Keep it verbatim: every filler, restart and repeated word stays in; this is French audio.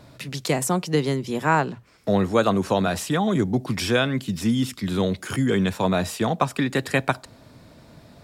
publications qui deviennent virales. On le voit dans nos formations. Il y a beaucoup de jeunes qui disent qu'ils ont cru à une information parce qu'elle était très partagée.